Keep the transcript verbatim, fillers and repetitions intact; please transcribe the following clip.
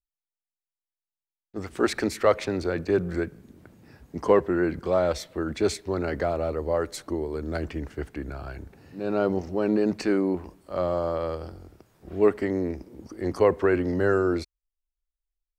The first constructions I did that incorporated glass were just when I got out of art school in nineteen fifty-nine. Then I went into uh, working, incorporating mirrors.